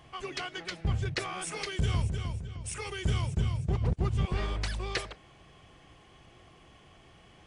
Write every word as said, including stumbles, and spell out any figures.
Do y'all niggas bust it down? Scooby-Doo! Scooby-Doo! What's your hood?